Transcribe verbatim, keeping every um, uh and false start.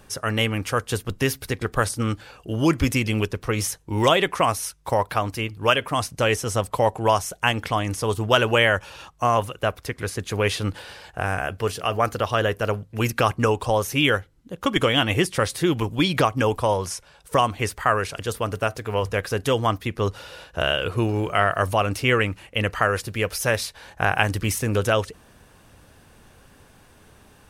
are naming churches, but this particular person would be dealing with the priests right across Cork County, right across the Diocese of Cork, Ross and Clyne, so I was well aware of that particular situation. Uh, but I wanted to highlight that we got no calls here. It could be going on in his church too, but we got no calls from his parish. I just wanted that to go out there because I don't want people uh, who are, are volunteering in a parish to be upset uh, and to be singled out.